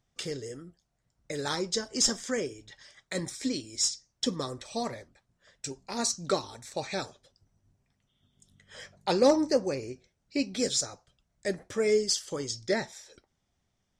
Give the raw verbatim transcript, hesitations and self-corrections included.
kill him, Elijah is afraid and flees to Mount Horeb to ask God for help. Along the way, he gives up and prays for his death.